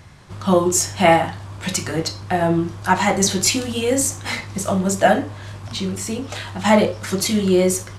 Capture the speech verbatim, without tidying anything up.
holds hair pretty good. Um, I've had this for two years. It's almost done, as you would see. I've had it for two years.